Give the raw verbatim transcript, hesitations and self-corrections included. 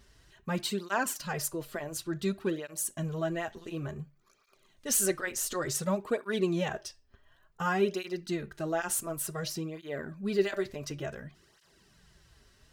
My two last high school friends were Duke Williams and Lynette Lehman. This is a great story, so don't quit reading yet. I dated Duke the last months of our senior year. We did everything together.